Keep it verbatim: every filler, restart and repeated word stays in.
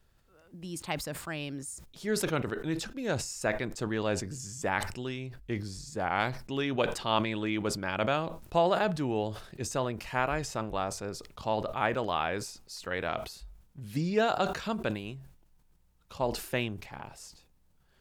these types of frames. Here's the controversy. And it took me a second to realize exactly, exactly what Tommy Lee was mad about. Paula Abdul is selling cat eye sunglasses called Idolize, straight ups, via a company called Famecast.